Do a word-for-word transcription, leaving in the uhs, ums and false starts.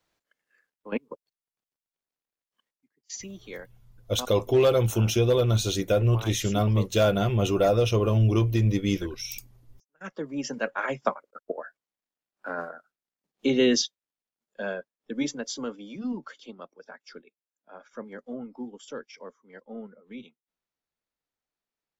Es calculen en funció de la necessitat nutricional mitjana mesurada sobre un grup d'individus. The reason that some of you came up with actually uh, from your own Google search or from your own uh, reading.